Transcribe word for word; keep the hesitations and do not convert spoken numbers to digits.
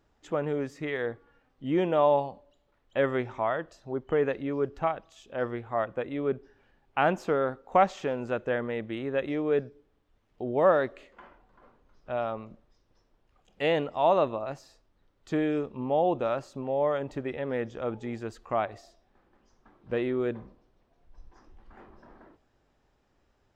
Each one who is here, you know every heart. We pray that you would touch every heart, that you would answer questions that there may be, that you would work um, in all of us to mold us more into the image of Jesus Christ, that you would